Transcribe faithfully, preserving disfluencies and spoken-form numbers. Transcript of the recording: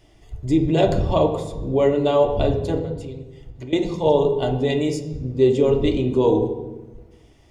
The Blackhawks were now alternating Glenn Hall and Denis Desjardins in goal.